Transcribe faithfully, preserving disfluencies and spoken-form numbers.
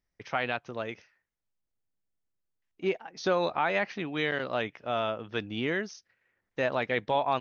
I try not to like yeah, so I actually wear like uh veneers that like I bought